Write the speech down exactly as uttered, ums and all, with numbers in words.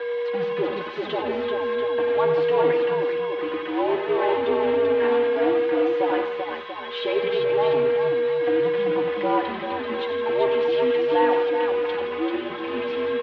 One story, all red and side, shaded in blue, looking on the garden, which of gorgeous hued flowers, green beauty.